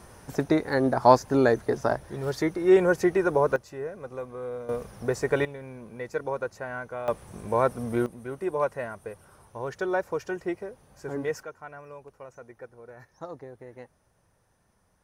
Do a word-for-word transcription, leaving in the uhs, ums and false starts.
University and hostel life कैसा है? University ये यूनिवर्सिटी तो बहुत अच्छी है, मतलब बेसिकली नेचर बहुत अच्छा है यहाँ का, बहुत ब्यूटी बहुत है यहाँ पे। हॉस्टल लाइफ हॉस्टल ठीक है, सिर्फ मेस का खाना हम लोगों को थोड़ा सा दिक्कत हो रहा है। Okay okay okay